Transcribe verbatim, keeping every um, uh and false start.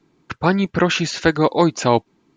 "Pani prosi swego ojca o..."